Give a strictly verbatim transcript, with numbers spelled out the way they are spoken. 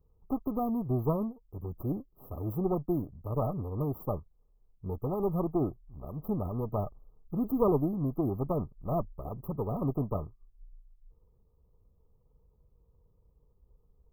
ప్రతిదాని డిజైన్, రుచి, సైజును బట్టి ధర నిర్ణయిస్తాం. మితమైన ధరకు మంచి నాణ్యత, రుచి గలవి మీకు ఇవ్వటం నా బాధ్యతగా అనుకుంటాం.